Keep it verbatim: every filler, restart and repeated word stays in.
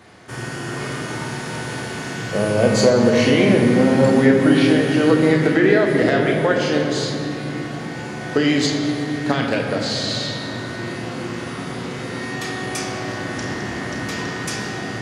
Uh, that's our machine, and uh, we appreciate you looking at the video. If you have any questions, please contact us.